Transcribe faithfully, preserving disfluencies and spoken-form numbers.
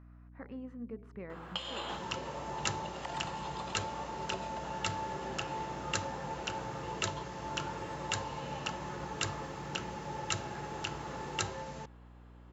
Her ease and good spirits.